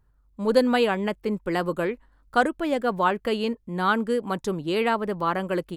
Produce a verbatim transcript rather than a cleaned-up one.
முதன்மை அண்ணத்தின் பிளவுகள் கருப்பையக வாழ்க்கையின் நான்கு மற்றும் ஏழாவது வாரங்களுக்கு